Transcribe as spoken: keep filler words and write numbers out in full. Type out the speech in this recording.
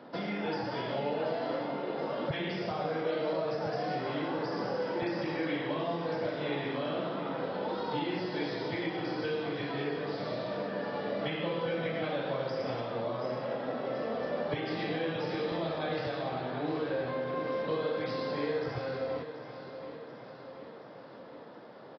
E del Senhor, vem estar melhor estas feridas desse meu irmão, dessa minha irmã. Isso, Espírito Santo de Deus, vem tocando em cada coração agora, vem tirando, Senhor, toda raiz de amargura, toda tristeza.